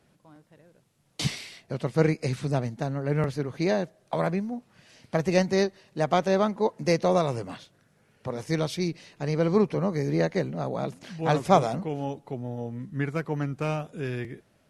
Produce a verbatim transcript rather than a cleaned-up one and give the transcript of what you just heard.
con el cerebro. Doctor Ferri, es fundamental, ¿no? La neurocirugía es, ahora mismo prácticamente es la pata de banco de todas las demás, por decirlo así a nivel bruto, ¿no? Que diría aquel, ¿no? Al, bueno, alzada, ¿no? Como, como Mirta comenta, eh,